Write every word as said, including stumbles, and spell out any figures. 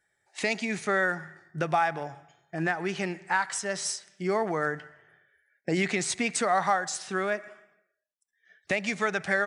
Thank you for the Bible and that we can access your word, that you can speak to our hearts through it. Thank you for the parable